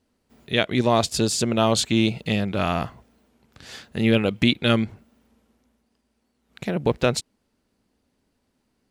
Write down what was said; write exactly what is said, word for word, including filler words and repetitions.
Yeah, you lost to Simonowski, and uh, and you ended up beating him. Kind of whooped on.